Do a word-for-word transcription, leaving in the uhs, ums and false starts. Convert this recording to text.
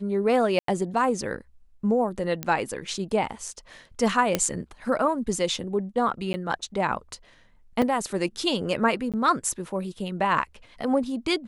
Euralia as advisor. More than advisor, she guessed. To Hyacinth, her own position would not be in much doubt. And as for the king, it might be months before he came back, and when he did